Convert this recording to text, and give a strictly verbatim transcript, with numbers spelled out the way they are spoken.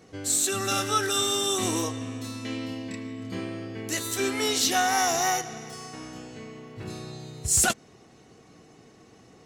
Sur le velours des fumigènes, ça